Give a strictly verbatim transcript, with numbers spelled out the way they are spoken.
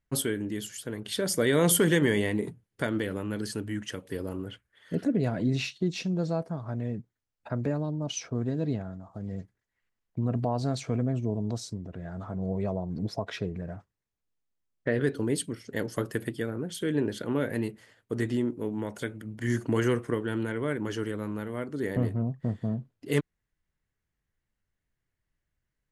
söyledin diye suçlanan kişi asla yalan söylemiyor yani. Pembe yalanlar dışında büyük çaplı yalanlar. E tabii ya, ilişki içinde zaten hani pembe yalanlar söylenir yani. Hani bunları bazen söylemek zorundasındır yani. Hani o yalan ufak şeylere. Ya evet, o mecbur. Yani ufak tefek yalanlar söylenir ama hani o dediğim o matrak büyük majör problemler var, majör yalanlar vardır Hı yani. hı hı. Hı.